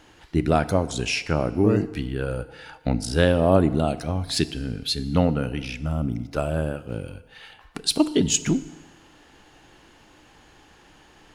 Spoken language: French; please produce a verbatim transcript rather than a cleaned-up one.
des Blackhawks de Chicago, oui. puis euh, on disait, ah, les Blackhawks, c'est, un, c'est le nom d'un régiment militaire. Euh, c'est pas vrai du tout.